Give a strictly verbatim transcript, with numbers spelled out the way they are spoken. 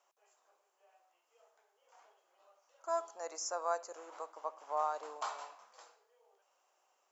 как нарисовать рыбок в аквариуме